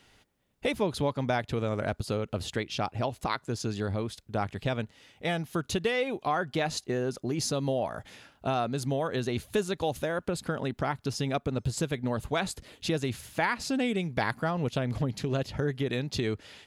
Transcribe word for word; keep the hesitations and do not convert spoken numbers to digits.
Hey folks, welcome back to another episode of Straight Shot Health Talk. This is your host, Doctor Kevin. And for today, our guest is Lisa Moore. Uh, Miz Moore is a physical therapist currently practicing up in the Pacific Northwest. She has a fascinating background, which I'm going to let her get into.